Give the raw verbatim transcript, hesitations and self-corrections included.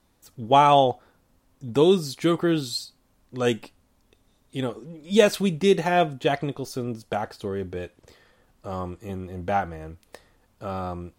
while those Jokers, like, you know, yes, we did have Jack Nicholson's backstory a bit um, in, in Batman. Um,